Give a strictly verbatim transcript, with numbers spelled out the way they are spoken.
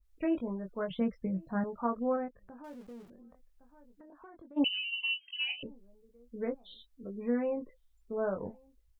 Drayton before Shakespeare's time called Warwick the heart of England. And the heart of England, rich, luxuriant, slow,